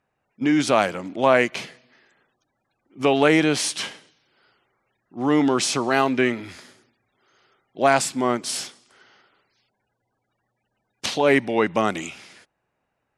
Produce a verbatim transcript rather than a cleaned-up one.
news item, like the latest rumor surrounding last month's Playboy bunny.